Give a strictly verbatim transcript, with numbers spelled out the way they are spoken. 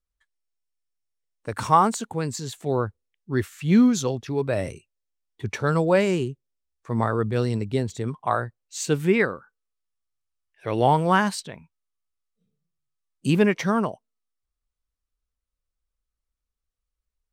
The consequences for refusal to obey, to turn away from our rebellion against him, are severe. They're long-lasting, even eternal.